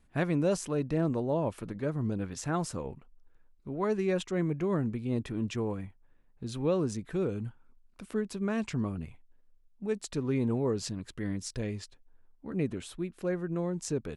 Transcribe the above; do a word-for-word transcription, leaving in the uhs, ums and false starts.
Having thus laid down the law for the government of his household, the worthy Estramaduran began to enjoy, as well as he could, the fruits of matrimony, which to Leonora's inexperienced taste were neither sweet-flavored nor insipid.